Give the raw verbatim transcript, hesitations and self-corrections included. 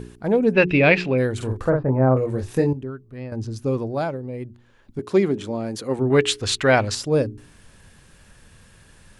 I noted that the ice layers were pressing out over thin dirt bands as though the latter made the cleavage lines over which the strata slid.